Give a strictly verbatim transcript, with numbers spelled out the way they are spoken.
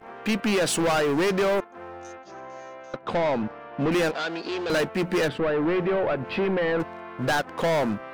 p p s y radio dot com. Muli ang aming email ay p p s y radio at gmail dot com.